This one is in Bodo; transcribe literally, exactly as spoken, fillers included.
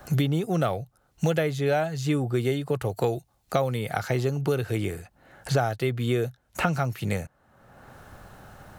बिनि उनाव मोदायजोआ जिउ गैयै गथ'खौ गावनि आखाइजों बोर होयो जाहाथे बियो थांखांफिनो।